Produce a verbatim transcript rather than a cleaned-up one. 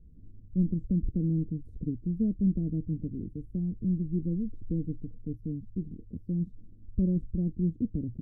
Entre os comportamentos descritos é apontada a contabilização indevida de despesas de refeições e deslocações para os próprios e para